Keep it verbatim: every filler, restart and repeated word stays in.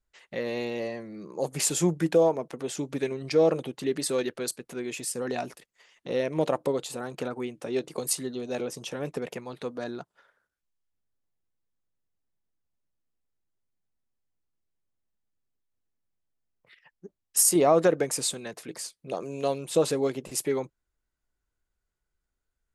Ehm, ho visto subito, ma proprio subito in un giorno, tutti gli episodi e poi ho aspettato che uscissero gli altri. E mo tra poco ci sarà anche la quinta. Io ti consiglio di vederla sinceramente perché è molto bella. Sì, Outer Banks è su Netflix. No, non so se vuoi che ti spiego un